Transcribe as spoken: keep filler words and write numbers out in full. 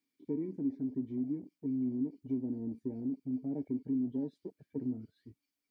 Esperienza di Sant'Egidio: ognuno, giovane o anziano, impara che il primo gesto è fermarsi.